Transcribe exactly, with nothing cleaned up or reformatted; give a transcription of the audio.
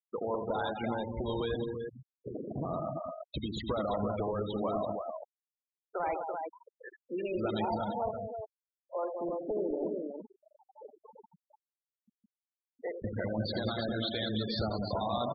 the oral vaginal fluid uh, to be spread on the door as well. Like, like, does that make sense? Or okay, once again, I understand this sounds odd.